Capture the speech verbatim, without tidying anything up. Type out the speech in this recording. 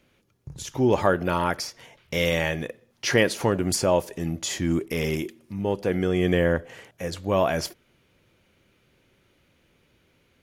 School of Hard Knocks and transformed himself into a multimillionaire as well as